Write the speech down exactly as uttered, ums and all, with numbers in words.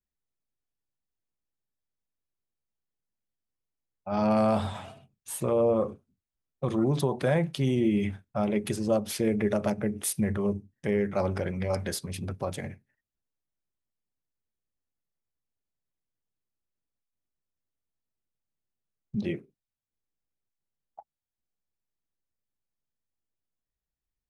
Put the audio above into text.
So rules होते हैं कि लाइक किस हिसाब से डेटा पैकेट्स नेटवर्क पे ट्रैवल करेंगे और डेस्टिनेशन तक पहुंचेंगे। जी।